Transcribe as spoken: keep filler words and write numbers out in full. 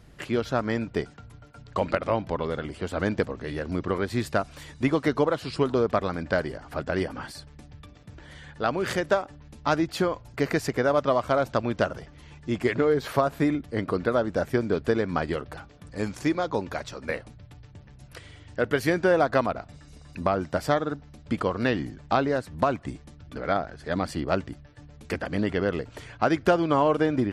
religiosamente, con perdón por lo de religiosamente, porque ella es muy progresista, digo que cobra su sueldo de parlamentaria, faltaría más. La muy jeta ha dicho que es que se quedaba a trabajar hasta muy tarde y que no es fácil encontrar habitación de hotel en Mallorca, encima con cachondeo. El presidente de la Cámara, Baltasar Picornell, alias Balti, de verdad, se llama así, Balti, que también hay que verle, ha dictado una orden dirigida